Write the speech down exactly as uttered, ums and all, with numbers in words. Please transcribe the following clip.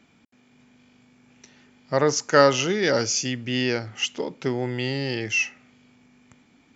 расскажи о себе что ты умеешь